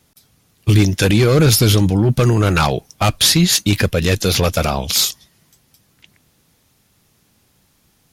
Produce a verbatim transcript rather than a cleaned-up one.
L'interior es desenvolupa en una nau, absis i capelletes laterals.